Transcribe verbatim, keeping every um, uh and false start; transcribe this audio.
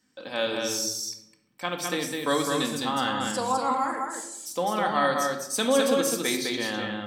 has kind of stayed, stayed frozen, frozen in time. Stolen our hearts. Stolen our hearts. Similar, Similar to the Space, Space Jam. Jam.